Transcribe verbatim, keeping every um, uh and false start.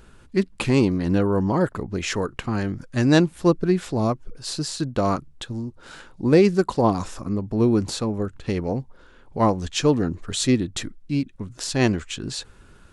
It came in a remarkably short time, and then Flippity-Flop assisted Dot to lay the cloth on the blue and silver table, while the children proceeded to eat of the sandwiches.